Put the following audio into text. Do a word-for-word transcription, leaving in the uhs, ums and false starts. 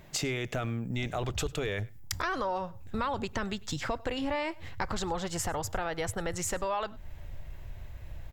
Či je tam, nie, alebo čo to je? Áno, malo by tam byť ticho pri hre, akože môžete sa rozprávať jasne medzi sebou, ale